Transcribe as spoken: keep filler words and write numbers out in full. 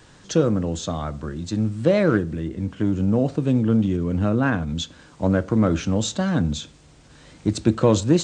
Terminal sire breeds invariably include a North of England ewe and her lambs on their promotional stands. It's because this